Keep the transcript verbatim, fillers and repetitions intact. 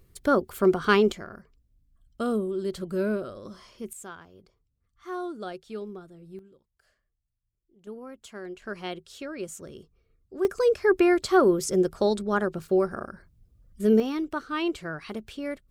spoke from behind her. "Oh, little girl," it sighed. "How like your mother you look." Dora turned her head curiously, wiggling her bare toes in the cold water before her. The man behind her had appeared